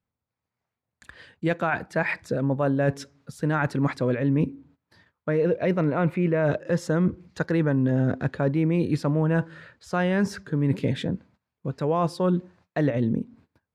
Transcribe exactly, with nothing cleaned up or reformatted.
يقع تحت مظلة صناعة المحتوى العلمي، وأيضا الآن في له اسم تقريبا أكاديمي يسمونه Science Communication، والتواصل العلمي.